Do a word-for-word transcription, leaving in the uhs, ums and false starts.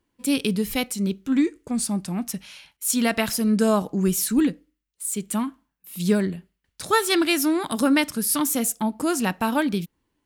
et de fait n'est plus consentante, si la personne dort ou est saoule, c'est un viol. Troisième raison, remettre sans cesse en cause la parole des victimes.